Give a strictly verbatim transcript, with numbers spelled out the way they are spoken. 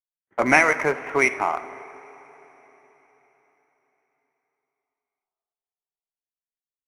America's Sweetheart.